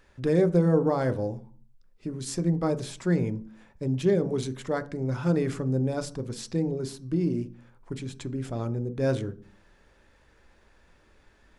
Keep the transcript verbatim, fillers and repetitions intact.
The day of their arrival, he was sitting by the stream, and Jim was extracting the honey from the nest of a stingless bee, which is to be found in the desert.